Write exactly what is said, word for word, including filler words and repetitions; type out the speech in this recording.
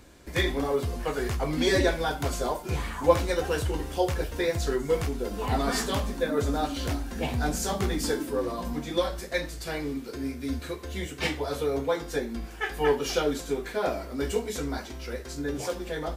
When I was a mere young lad myself, working at a place called the Polka Theatre in Wimbledon, and I started there as an usher, and somebody said for a laugh, would you like to entertain the, the queues of people as they were waiting for the shows to occur? And they taught me some magic tricks, and then somebody came up